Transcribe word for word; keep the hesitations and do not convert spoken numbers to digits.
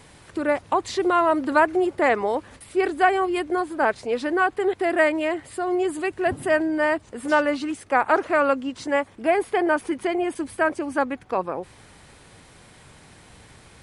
które otrzymałam dwa dni temu, stwierdzają jednoznacznie, że na tym terenie są niezwykle cenne znaleziska archeologiczne, gęste nasycenie substancją zabytkową.